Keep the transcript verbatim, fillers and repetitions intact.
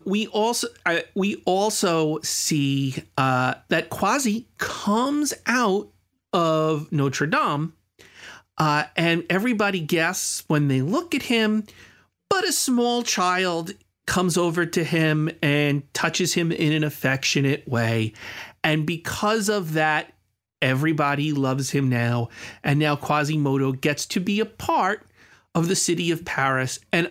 We also uh, we also see uh, that Quasi comes out of Notre Dame, uh, and everybody guesses when they look at him, but a small child comes over to him and touches him in an affectionate way. And because of that, everybody loves him now. And now Quasimodo gets to be a part of the city of Paris. And